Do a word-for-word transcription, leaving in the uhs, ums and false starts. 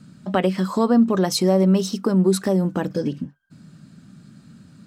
Una pareja joven por la Ciudad de México en busca de un parto digno.